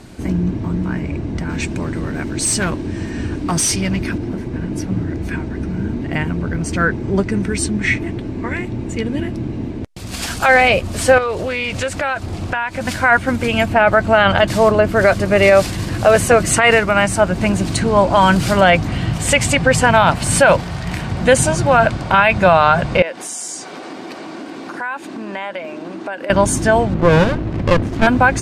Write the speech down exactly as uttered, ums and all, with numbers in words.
thing on my dashboard or whatever. So I'll see you in a couple of minutes when we're at Fabricland, and we're gonna start looking for some shit. All right, see you in a minute. All right, so we just got back in the car from being in Fabricland. I totally forgot to video. I was so excited when I saw the Things of Tulle on for like sixty percent off. So this is what I got. It's craft netting, but it'll still work. It's ten bucks